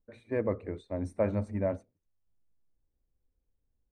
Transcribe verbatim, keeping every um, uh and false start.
Şeye bakıyoruz. Hani staj nasıl giderse.